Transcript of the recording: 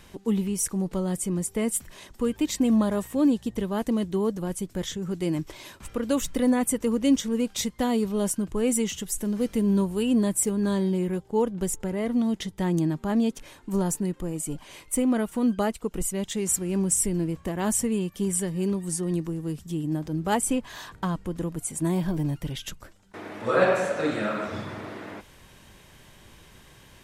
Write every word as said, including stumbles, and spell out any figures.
У Львівському палаці мистецтв поетичний марафон, який триватиме до двадцять першої години. Впродовж тринадцяти годин чоловік читає власну поезію, щоб встановити новий національний рекорд безперервного читання на пам'ять власної поезії. Цей марафон батько присвячує своєму синові Тарасові, який загинув в зоні бойових дій на Донбасі, а подробиці знає Галина Терещук. Поет стояв.